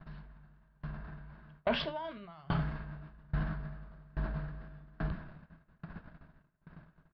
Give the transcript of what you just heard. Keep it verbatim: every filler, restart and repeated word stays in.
Пошла на.